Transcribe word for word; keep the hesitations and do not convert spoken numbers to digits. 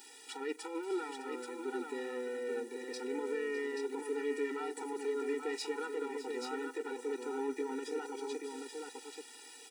Sabéis todo, durante desde que salimos del confinamiento y demás estamos teniendo dientes de sierra, pero positivamente parece que estos últimos meses las cosas se